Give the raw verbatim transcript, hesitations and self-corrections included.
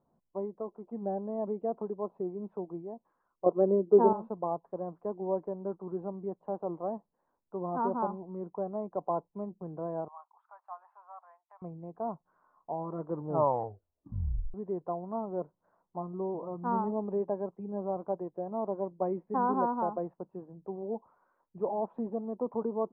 वही तो, क्योंकि मैंने अभी क्या थोड़ी बहुत सेविंग्स हो गई है, और मैंने एक दो जनों हाँ से बात करें, अब क्या गोवा के अंदर टूरिज्म भी अच्छा चल रहा है, तो वहाँ हाँ पे हाँ। अपन, मेरे को है ना एक अपार्टमेंट मिल रहा है यार वहाँ, उसका चालीस हजार रेंट है महीने का। और अगर मैं ओ। भी देता हूँ ना, अगर मान लो हाँ मिनिमम रेट अगर तीन हजार का देते हैं ना, और अगर बाईस दिन हाँ भी हाँ लगता है, हाँ। बाईस पच्चीस दिन, तो वो जो ऑफ सीजन में तो थोड़ी बहुत